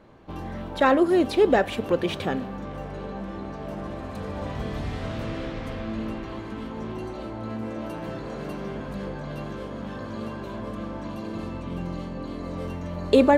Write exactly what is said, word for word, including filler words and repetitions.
চালু হয়েছে ব্যবসা প্রতিষ্ঠান। এবার